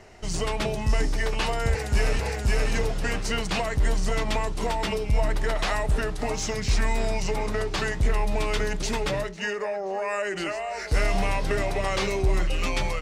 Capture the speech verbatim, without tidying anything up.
I'ma make it lame. Yeah, yeah, your bitches like us and my car look like an outfit. Put some shoes on that big count money too. I get alright. And my belt by Louis.